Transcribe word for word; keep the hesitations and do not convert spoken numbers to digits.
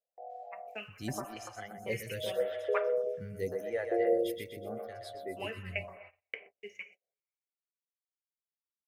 Dies ist ein erster Schritt in der Gier der Spekulanten zu begegnen.